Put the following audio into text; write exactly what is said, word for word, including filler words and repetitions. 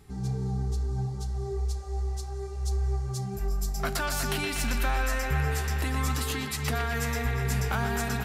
I tossed the keys to the valley, they ruled the streets of Cali. I had a